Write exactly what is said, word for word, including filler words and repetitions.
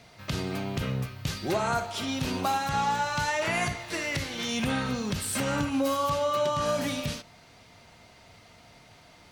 わきまえているつもり